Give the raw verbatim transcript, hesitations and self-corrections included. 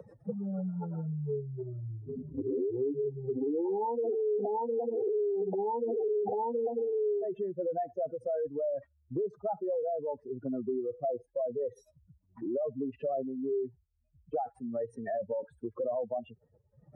Stay tuned for the next episode where this crappy old airbox is going to be replaced by this lovely shiny new Jackson Racing airbox. We've got a whole bunch of